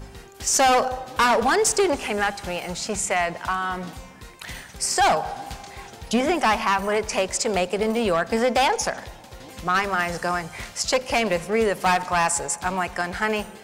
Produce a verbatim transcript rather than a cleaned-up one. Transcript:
So uh, one student came up to me and she said, um, so, do you think I have what it takes to make it in New York as a dancer? My mind's going, this chick came to three of the five classes. I'm like going, honey,